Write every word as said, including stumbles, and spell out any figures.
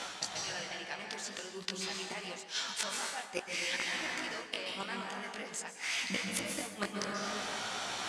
española de medicamentos y productos sanitarios forma parte del partido económico de prensa del aumento